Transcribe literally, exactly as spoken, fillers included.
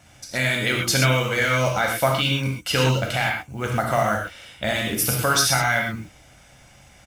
And it to no avail. I fucking killed a cat with my car. And it's the first time